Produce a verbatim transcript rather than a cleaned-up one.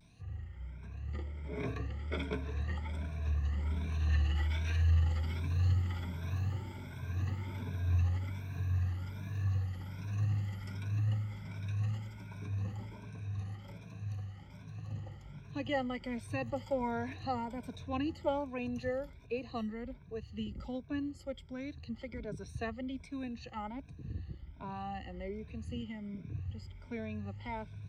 Again, like I said before, uh, that's a twenty twelve Ranger eight hundred with the Kolpin switchblade configured as a seventy-two inch on it. Uh, and there you can see him just clearing the path